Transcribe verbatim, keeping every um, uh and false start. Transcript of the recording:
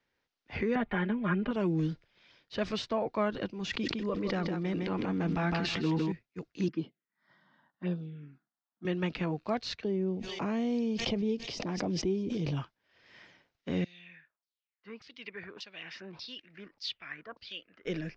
høre, at der er nogle andre derude. Så jeg forstår godt, at måske giver mit argument om, at man bare kan slukke, jo ikke. Øhm, men man kan jo godt skrive, ej, kan vi ikke snakke om det, eller... Øh, det er ikke, fordi det behøver at være sådan helt vildt spejderpænt, eller